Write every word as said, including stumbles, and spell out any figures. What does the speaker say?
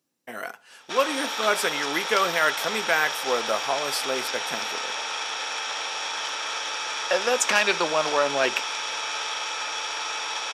What are your thoughts on Eureka O'Hara coming back for the Hall of Slay Spectacular? And that's kind of the one where I'm like,